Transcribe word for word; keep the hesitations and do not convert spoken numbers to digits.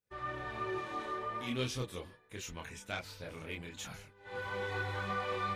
Y no es otro que su majestad el rey Melchor.